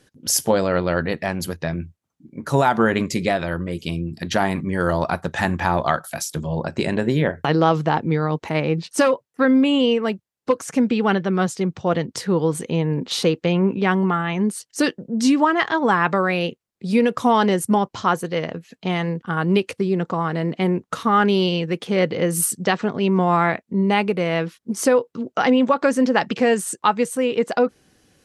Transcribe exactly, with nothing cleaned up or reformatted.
spoiler alert, it ends with them collaborating together, making a giant mural at the Pen Pal Art Festival at the end of the year. I love that mural page. So for me, like, books can be one of the most important tools in shaping young minds. So do you want to elaborate? Unicorn is more positive, and uh, Nick the unicorn and, and Connie the kid is definitely more negative. So, I mean, what goes into that? Because obviously it's okay